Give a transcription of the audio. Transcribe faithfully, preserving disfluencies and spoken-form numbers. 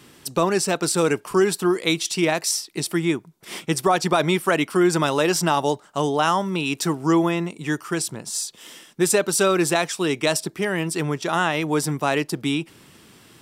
This bonus episode of Cruise Through H T X is for you. It's brought to you by me, Freddy Cruz, and my latest novel, Allow Me to Ruin Your Christmas. This episode is actually a guest appearance in which I was invited to be